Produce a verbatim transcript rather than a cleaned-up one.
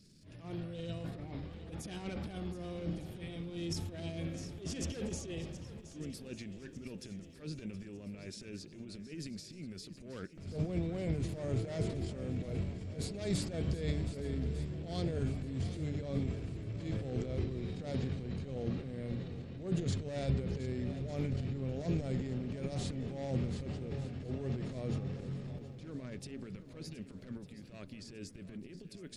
unreal from the town of Pembroke, the families, friends. It's just good to see. Bruins legend Rick Middleton, the president of the alumni, says it was amazing seeing the support. It's a win-win as far as that's concerned, but it's nice that they, they honored these two young people that were tragically killed, and we're just glad that they wanted to do an alumni game and get us involved in such a, a worthy cause. Jeremiah Tabor, the president for Pembroke Youth Hockey, says they've been able to